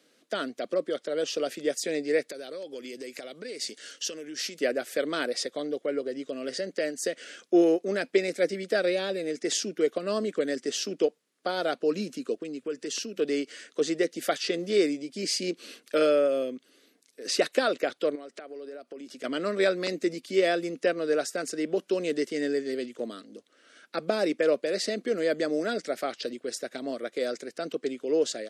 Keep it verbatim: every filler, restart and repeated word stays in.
tanta proprio attraverso la filiazione diretta da Rogoli e dai calabresi, sono riusciti ad affermare, secondo quello che dicono le sentenze, una penetratività reale nel tessuto economico e nel tessuto parapolitico, quindi quel tessuto dei cosiddetti faccendieri, di chi si... Eh, si accalca attorno al tavolo della politica, ma non realmente di chi è all'interno della stanza dei bottoni e detiene le leve di comando. A Bari però, per esempio, noi abbiamo un'altra faccia di questa camorra che è altrettanto pericolosa e